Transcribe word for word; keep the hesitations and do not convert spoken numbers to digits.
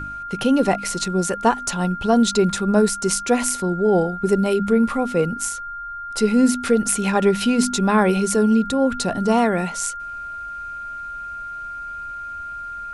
The King of Exeter was at that time plunged into a most distressful war with a neighbouring province, to whose prince he had refused to marry his only daughter and heiress.